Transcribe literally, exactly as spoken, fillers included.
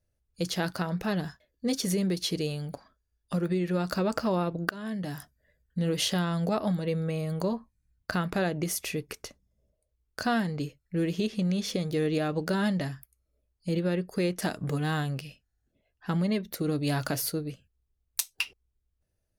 ekya Kampala n'ekizimbe kiraingwa. Orubiri rwa Kabaka wa Buganda nirushangwa omuri Mengo, Kampala District, kandi ruri haihi n'ishengyero rya Buganda eri barikweta Bulange hamwe n'ebituuro bya Kasubi.